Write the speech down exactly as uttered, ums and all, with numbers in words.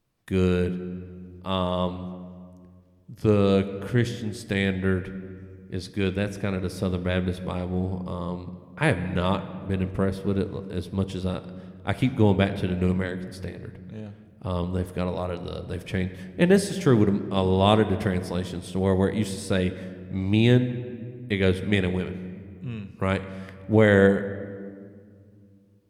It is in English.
good. Um, the Christian Standard is good. That's kind of the Southern Baptist Bible. Um, I have not been impressed with it as much as I. I keep going back to the New American Standard. Yeah. Um, they've got a lot of the. They've changed, and this is true with a lot of the translations. To where where it used to say men, it goes men and women, mm. right? Where